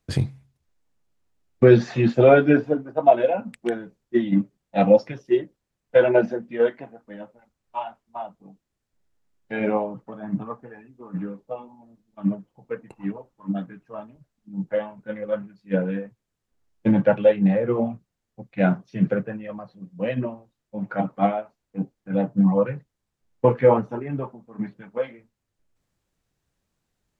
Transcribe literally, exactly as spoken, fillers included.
Sí. Pues si usted lo ve de, esa de esa manera, pues sí, la verdad es que sí, pero en el sentido de que se puede hacer más, más, ¿no? Pero, por ejemplo, lo que le digo, yo he estado jugando competitivo por más de ocho años, nunca he tenido la necesidad de, de meterle dinero, porque ah, siempre he tenido mazos buenos, con cartas de, de las mejores, porque van saliendo conforme usted juegue.